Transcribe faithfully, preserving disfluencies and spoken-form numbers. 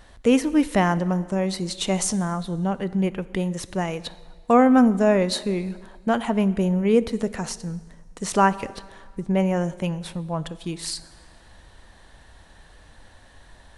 These will be found among those whose chests and arms will not admit of being displayed, or among those who, not having been reared to the custom, dislike it, with many other things from want of use.